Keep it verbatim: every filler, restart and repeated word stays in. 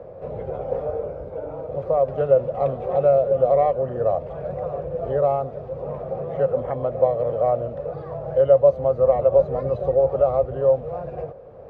مصاب جلل على العراق والإيران. إيران شيخ محمد باقر الغانم له بصمة زرع له بصمة من السقوط إلى هذا اليوم.